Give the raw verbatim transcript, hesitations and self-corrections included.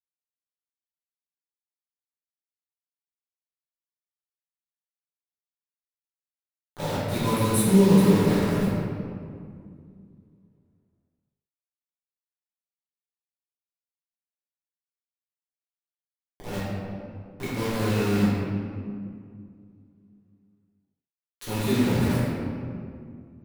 이거는 손으로 들어요.